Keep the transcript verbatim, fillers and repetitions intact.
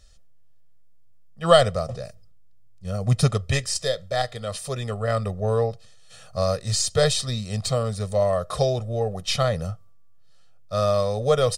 You're right about that. You know, we took a big step back in our footing around the world, uh, especially in terms of our Cold War with China. Uh, what else